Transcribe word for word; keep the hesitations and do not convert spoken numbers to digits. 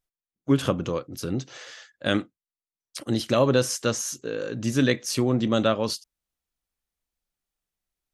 ultra bedeutend sind. Ähm, und ich glaube, dass, dass äh, diese Lektion, die man daraus